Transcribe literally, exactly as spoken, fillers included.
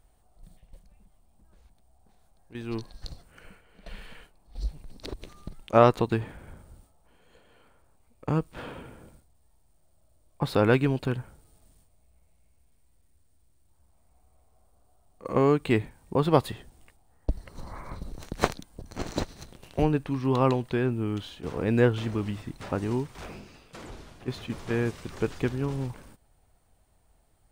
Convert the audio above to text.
Bisous. Ah, attendez. Hop. Oh, ça a lagué mon tel. Ok. Bon, c'est parti. On est toujours à l'antenne euh, sur Energy Bobby Radio. Qu'est-ce que tu fais? Peut-être pas de camion?